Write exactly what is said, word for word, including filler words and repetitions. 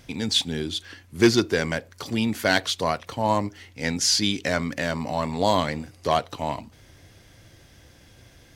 Maintenance News. Visit them at clean facts dot com and c m m online dot com.